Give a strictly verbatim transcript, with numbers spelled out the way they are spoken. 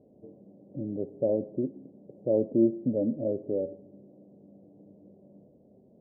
in the south, southeast than elsewhere.